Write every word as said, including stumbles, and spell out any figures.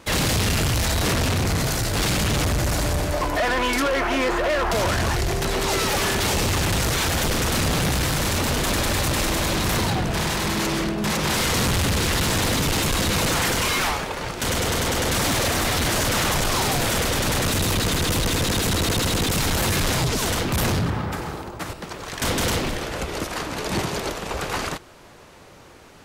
Enemy U A V is airborne.